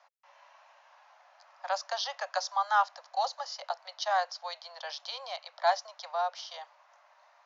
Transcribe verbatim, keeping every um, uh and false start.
Расскажи, как космонавты в космосе отмечают свой день рождения и праздники вообще.